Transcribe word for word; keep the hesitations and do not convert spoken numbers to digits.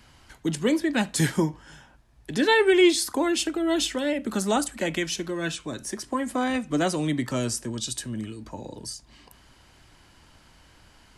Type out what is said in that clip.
Which brings me back to, did I really score Sugar Rush right? Because last week I gave Sugar Rush, what, six point five? But that's only because there was just too many loopholes.